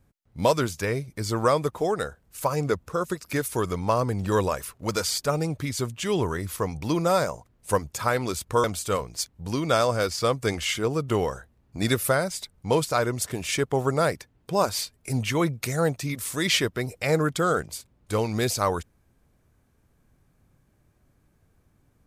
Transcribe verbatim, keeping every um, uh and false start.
Mother's Day is around the corner. Find the perfect gift for the mom in your life with a stunning piece of jewelry from Blue Nile. From timeless pearl stones, Blue Nile has something she'll adore. Need it fast? Most items can ship overnight. Plus, enjoy guaranteed free shipping and returns. Don't miss our